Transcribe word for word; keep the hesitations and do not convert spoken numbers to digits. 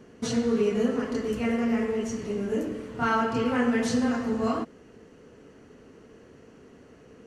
കൂടിയത് മറ്റത്തേക്കാണ് കല്യാണം കഴിച്ചിരിക്കുന്നത്. പാവട്ടിയിൽ കൺവെൻഷൻ നടക്കുമ്പോൾ